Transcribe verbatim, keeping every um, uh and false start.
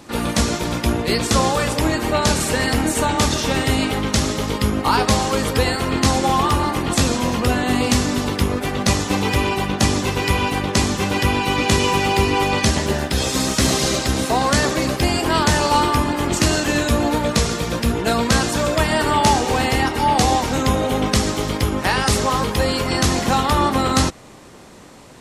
It's always with a sense of shame. I've always been the one to blame. For everything I long to do, no matter when or where or who, has one thing in common.